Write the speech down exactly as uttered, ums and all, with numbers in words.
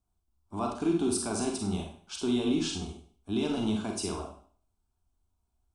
В открытую сказать мне, что я лишний, Лена не хотела.